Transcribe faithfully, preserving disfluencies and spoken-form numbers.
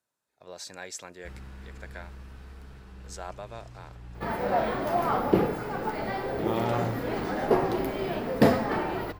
A vlastne na Islande jak, jak taká zábava a...